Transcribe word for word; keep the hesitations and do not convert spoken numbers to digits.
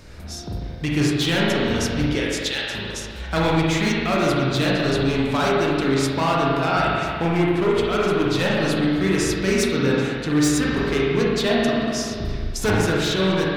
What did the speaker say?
Because gentleness begets gentleness. And when we treat others with gentleness, we invite them to respond in kind. When we approach others with gentleness, we create a space for them to reciprocate with gentleness. Studies have shown that